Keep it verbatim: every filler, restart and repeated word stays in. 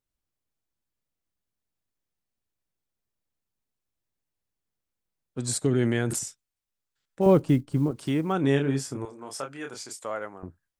Os descobrimentos. Pô, que, que, ma- que maneiro isso. Não, não sabia dessa história, mano.